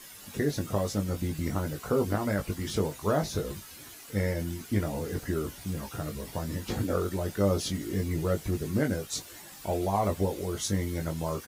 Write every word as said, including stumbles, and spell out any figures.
Kaysen caused them to be behind the curve. Now they have to be so aggressive. And, you know, if you're, you know, kind of a financial nerd like us you, and you read through the minutes, a lot of what we're seeing in the market